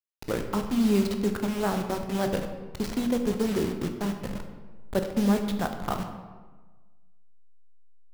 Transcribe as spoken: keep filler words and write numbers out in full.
were often used to come round dropping letters to see that the windows were fastened, but he might not come.